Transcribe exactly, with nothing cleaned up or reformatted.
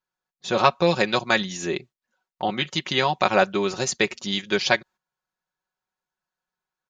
Ce rapport est normalisé en multipliant par la dose respective de chaque variable.